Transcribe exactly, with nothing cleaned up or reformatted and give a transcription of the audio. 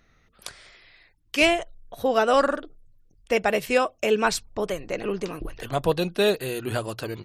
¿Qué jugador te pareció el más potente en el último encuentro? El más potente, eh, Luis Acosta. Me,